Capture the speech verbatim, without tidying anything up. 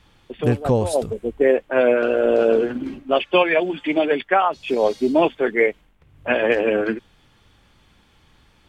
del costo, perché eh, la storia ultima del calcio dimostra che eh,